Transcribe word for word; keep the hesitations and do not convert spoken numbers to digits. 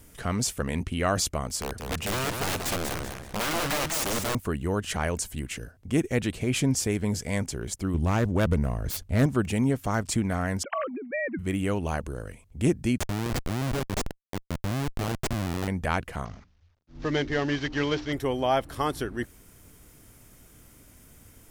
comes from N P R sponsor. Saving for your child's future. Get education savings answers through live webinars and Virginia five two nine's video library. Get details dot com. From N P R Music, you're listening to a live concert.